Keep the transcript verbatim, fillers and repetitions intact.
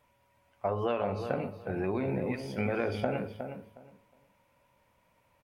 Aẓar-nsen d win yessemrasen